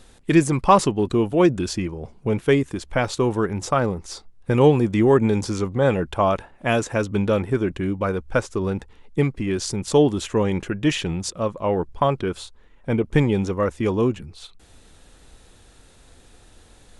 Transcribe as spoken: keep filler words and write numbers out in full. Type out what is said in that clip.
It is impossible to avoid this evil when faith is passed over in silence, and only the ordinances of men are taught, as has been done hitherto by the pestilent, impious, and soul-destroying traditions of our pontiffs and opinions of our theologians.